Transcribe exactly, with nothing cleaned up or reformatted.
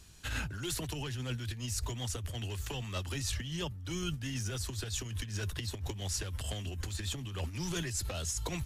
Le Centre régional de tennis commence à prendre forme à Bressuire. Deux des associations utilisatrices ont commencé à prendre possession de leur nouvel espace.